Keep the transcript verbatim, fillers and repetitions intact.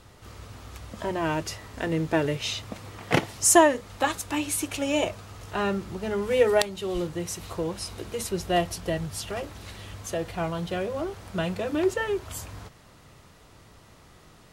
and add and embellish. So that's basically it. Um, we're going to rearrange all of this, of course, but this was there to demonstrate. So Caroline Jerry Waller, Mango Mosaics.